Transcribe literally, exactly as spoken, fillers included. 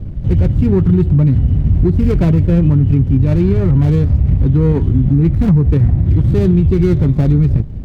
एक अच्छी voter list बने, उसी के कार्य का मॉनिटरिंग की जा रही है और हमारे जो निरीक्षण होते हैं उससे नीचे के कर्मचारियों में से